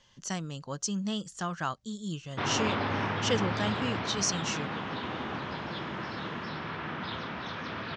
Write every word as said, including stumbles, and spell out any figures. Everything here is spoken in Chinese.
在美国境内骚扰异议人士，试图干预执行时。